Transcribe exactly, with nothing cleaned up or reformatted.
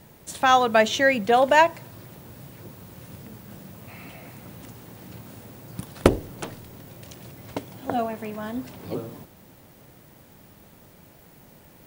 Followed by Sherry Dilbeck. Hello, everyone. Hello.